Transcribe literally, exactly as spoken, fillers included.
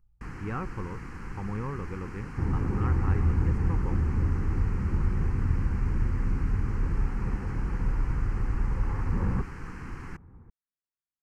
ইয়াৰ ফলত সময়ৰ লগে লগে আপোনাৰ আয় যথেষ্ট কম।